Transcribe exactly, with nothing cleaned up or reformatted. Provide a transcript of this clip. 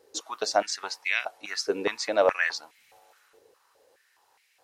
Nascut a Sant Sebastià i ascendència navarresa.